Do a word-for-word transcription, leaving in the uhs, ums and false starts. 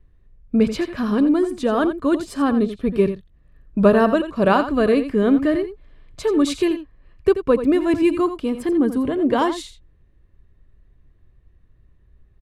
مےٚ چھےٚ کھہن منٛز جان کوج ژھارنٕچ فکر۔ برابر خوراک ورٲے کٲم کرٕنۍ چھےٚ مشکل تہٕ پٔتمہ ؤریہ گوٚو کینژن مزورن غش۔